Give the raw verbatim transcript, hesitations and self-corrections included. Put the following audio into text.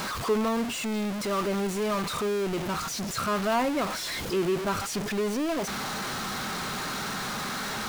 comment tu t'es organisé entre les parties travail et les parties plaisir?